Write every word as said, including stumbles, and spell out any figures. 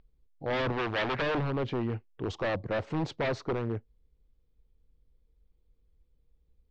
और वो वॉलेटाइल होना चाहिए, तो उसका आप रेफरेंस पास करेंगे।